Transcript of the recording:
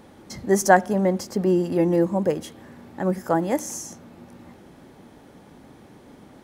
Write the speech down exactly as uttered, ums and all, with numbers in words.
this document to be your new homepage. I'm going to click on yes.